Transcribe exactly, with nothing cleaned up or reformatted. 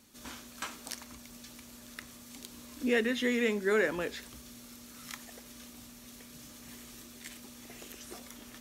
Yeah, this year you didn't grow that much.